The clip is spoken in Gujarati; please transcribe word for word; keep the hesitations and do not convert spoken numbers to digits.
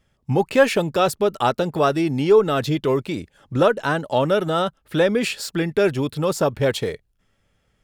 મુખ્ય શંકાસ્પદ આતંકવાદી neo Nazi ટોળકી, blood and ઓનરના Flemish splinter જૂથનો સભ્ય છે.